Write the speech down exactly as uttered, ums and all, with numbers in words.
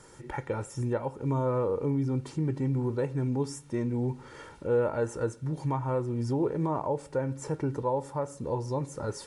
Die Packers, die sind ja auch immer irgendwie so ein Team, mit dem du rechnen musst, den du äh, als, als Buchmacher sowieso immer auf deinem Zettel drauf hast und auch sonst als